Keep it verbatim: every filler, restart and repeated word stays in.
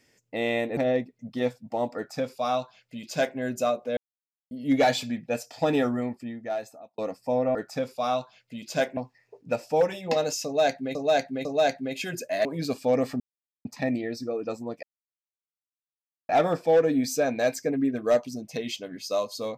and a GIF, bump, or TIFF file for you tech nerds out there. You guys should be, that's plenty of room for you guys to upload a photo or TIFF file for you techno. The photo you want to select, make select, make select, make sure it's ad. Don't use a photo from ten years ago that doesn't look. Whatever photo you send, that's going to be the representation of yourself. So